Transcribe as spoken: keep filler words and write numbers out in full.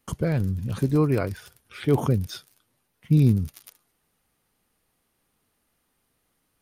Uwchben, iachawdwriaeth, lluwchwynt, llun.